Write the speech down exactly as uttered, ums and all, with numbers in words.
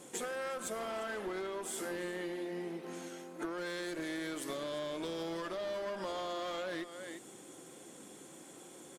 Says I will sing, great is the Lord our might.